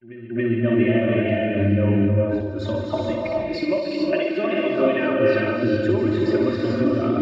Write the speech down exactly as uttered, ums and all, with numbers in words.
really, really know the area and know the sort of topics. It's a lot, and it was only going out as a tourist, so it was still good.